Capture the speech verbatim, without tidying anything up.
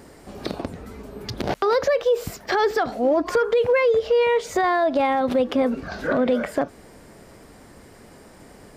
It looks like he's supposed to hold something right here, so yeah, I'll make him holding something.